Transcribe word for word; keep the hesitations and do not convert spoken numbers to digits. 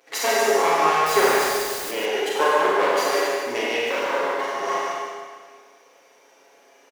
Extensive online services, mainly its corporate website, many of them are working well.